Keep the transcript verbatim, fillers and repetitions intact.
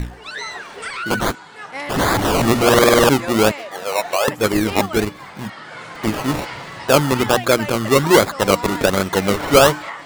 dari hampir bisnis dan menyebabkan gangguan luas pada perjalanan komersial